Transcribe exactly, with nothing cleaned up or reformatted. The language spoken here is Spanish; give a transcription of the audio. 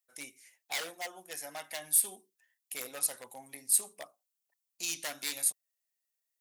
ti. Hay un álbum que se llama Kansu, que él lo sacó con Lil Supa, y también es